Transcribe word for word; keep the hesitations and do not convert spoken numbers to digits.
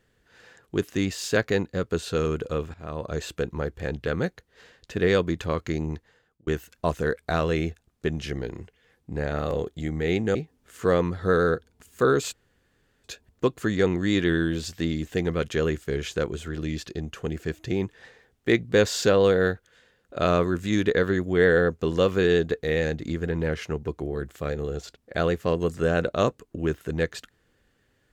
with the second episode of How I Spent My Pandemic. Today I'll be talking with author Ali Benjamin. Now, you may know from her first book for young readers, The Thing About Jellyfish, that was released in twenty fifteen. Big bestseller, uh, reviewed everywhere, beloved, and even a National Book Award finalist. Ali followed that up with the next